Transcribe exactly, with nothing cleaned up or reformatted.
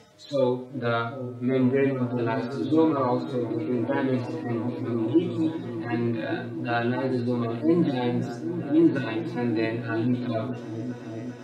So the membrane of the lysosome are also between damage between leaky, and uh, the lysosomal enzymes, enzymes and then uh, leak out